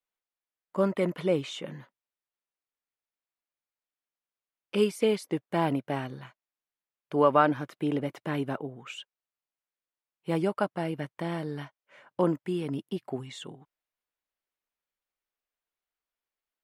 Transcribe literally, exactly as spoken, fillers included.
Contemplation. Ei seesty pääni päällä, tuo vanhat pilvet päivä uus. Ja joka päivä täällä on pieni ikuisuus.